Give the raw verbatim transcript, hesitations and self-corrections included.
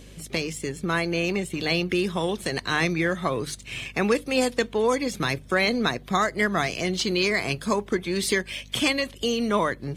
Spaces. My name is Elaine B. Holtz, and I'm your host. And with me at the board is my friend, my partner, my engineer, and co-producer, Kenneth E. Norton.